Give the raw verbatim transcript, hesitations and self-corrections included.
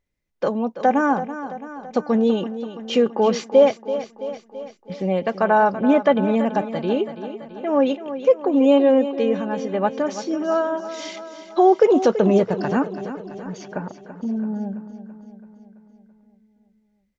と思ったら、そこに急行してですね、だから見えたり見えなかったり、でも結構見えるっていう話で、私は遠くにちょっと見えたかな、確か。うん